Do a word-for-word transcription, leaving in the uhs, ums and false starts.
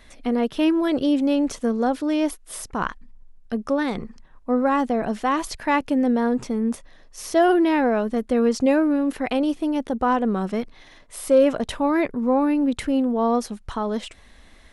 and I came one evening to the loveliest spot, a glen, or rather a vast crack in the mountains, so narrow that there was no room for anything at the bottom of it, save a torrent roaring between walls of polished.